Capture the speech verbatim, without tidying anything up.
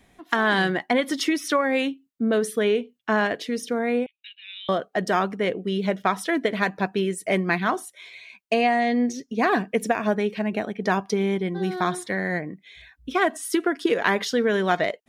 Um, and it's a true story, mostly a uh, true story. A dog that we had fostered that had puppies in my house. And yeah, it's about how they kind of get like adopted and we foster. And yeah, it's super cute. I actually really love it.